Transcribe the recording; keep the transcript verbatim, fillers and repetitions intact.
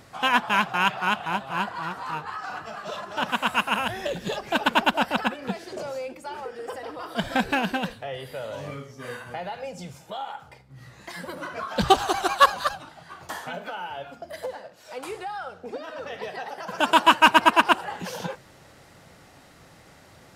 Because I don't want to do this anymore. Hey, you feel it? Hey, that means you fuck. High five. And you don't.